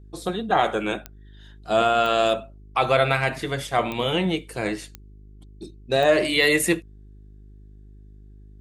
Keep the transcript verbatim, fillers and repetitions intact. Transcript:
consolidada, né? Ah, agora, narrativas xamânicas, né? E aí esse